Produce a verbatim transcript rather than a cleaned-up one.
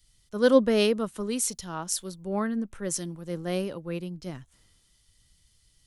The little babe of Felicitas was born in the prison where they lay awaiting death.